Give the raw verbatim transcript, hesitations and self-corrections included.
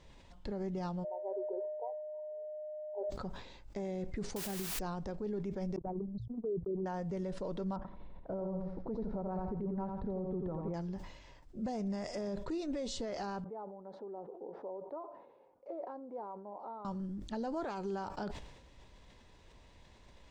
Intravediamo magari questa, ecco, è più focalizzata, quello dipende dalle misure della, delle foto, ma uh, questo fa parte di un altro tutorial. Bene, eh, qui invece abbiamo una sola foto e andiamo a, a lavorarla.